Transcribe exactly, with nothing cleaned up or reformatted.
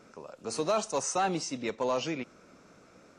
Государства сами себе положили